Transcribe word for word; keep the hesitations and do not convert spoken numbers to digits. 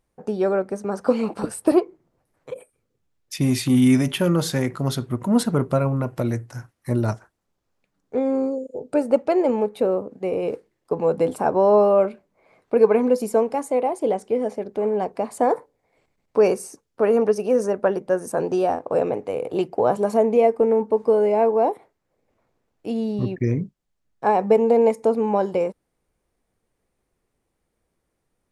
Y yo creo que es más como postre. Sí, sí, de hecho no sé cómo se, pre- cómo se prepara una paleta helada. Mm, pues depende mucho de como del sabor. Porque, por ejemplo, si son caseras y las quieres hacer tú en la casa, pues, por ejemplo, si quieres hacer paletas de sandía, obviamente licúas la sandía con un poco de agua y Ok. ah, venden estos moldes